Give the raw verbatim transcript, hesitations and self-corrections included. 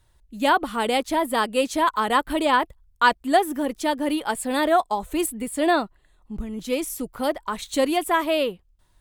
या भाड्याच्या जागेच्या आराखड्यात आतलंच घरच्या घरी असणारं ऑफिस दिसणं म्हणजे सुखद आश्चर्यच आहे.